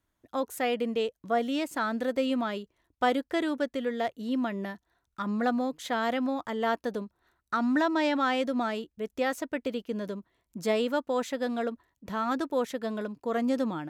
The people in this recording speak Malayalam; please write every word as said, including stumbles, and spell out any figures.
ഓക്സൈഡിന്റെ വലിയ സാന്ദ്രതയുമായി പരുക്കരൂപത്തിലുള്ള ഈ മണ്ണ് അമ്ലമോ ക്ഷാരമോ അല്ലാത്തതും അമ്ലമയമായതുമായി വ്യത്യാസപ്പെട്ടിരിക്കുന്നതും ജൈവപോഷകങ്ങളും ധാതുപോഷകങ്ങളും കുറഞ്ഞതുമാണ്.